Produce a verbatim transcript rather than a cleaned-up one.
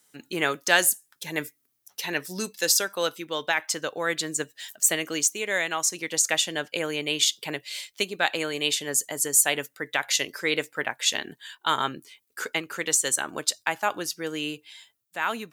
you know, does kind of kind of loop the circle, if you will, back to the origins of, of Senegalese theater, and also your discussion of alienation, kind of thinking about alienation as, as a site of production, creative production, um, cr- and criticism, which I thought was really valuable